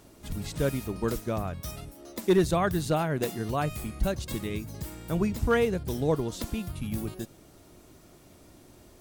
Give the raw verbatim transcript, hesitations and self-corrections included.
as we study the Word of God. It is our desire that your life be touched today, and we pray that the Lord will speak to you with this.